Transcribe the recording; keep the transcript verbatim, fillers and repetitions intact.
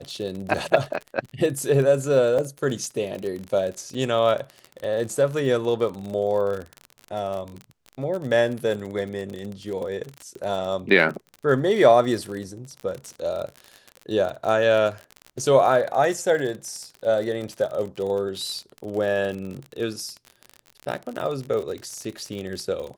and uh, it's that's a that's pretty standard. But you know, it's definitely a little bit more um, more men than women enjoy it. Um, yeah, for maybe obvious reasons, but uh, yeah, I uh, so I I started uh, getting into the outdoors when it was back when I was about like sixteen or so.